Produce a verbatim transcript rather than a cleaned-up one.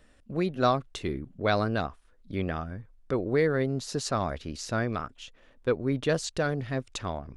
We'd like to, well enough, you know, but we're in society so much that we just don't have time.